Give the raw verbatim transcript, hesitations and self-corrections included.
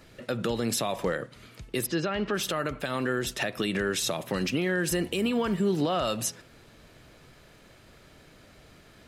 of building software. It's designed for startup founders, tech leaders, software engineers, and anyone who loves